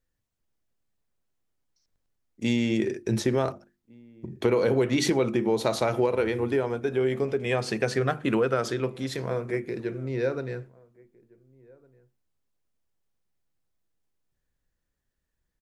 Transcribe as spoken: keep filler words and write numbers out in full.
Y encima, pero es buenísimo el tipo, o sea, sabe jugar re bien. Últimamente yo vi contenido así, casi unas piruetas así loquísimas, que, que yo ni idea tenía.